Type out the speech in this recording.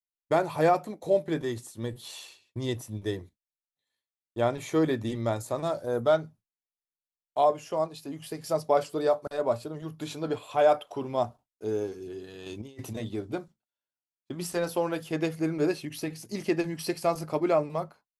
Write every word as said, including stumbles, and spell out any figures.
Ben hayatımı komple değiştirmek niyetindeyim. Yani şöyle diyeyim ben sana. e, Ben abi şu an işte yüksek lisans başvuruları yapmaya başladım. Yurt dışında bir hayat kurma e, niyetine girdim. Bir sene sonraki hedeflerimde de yüksek, ilk hedefim yüksek lisansı kabul almak.